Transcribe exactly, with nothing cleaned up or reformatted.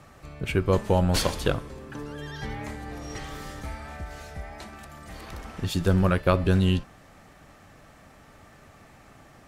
Je vais pas pouvoir m'en sortir. Évidemment la carte bien inutile.